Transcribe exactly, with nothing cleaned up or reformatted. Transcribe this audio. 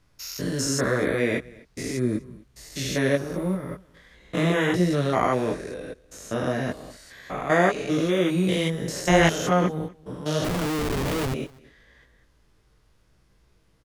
trouble.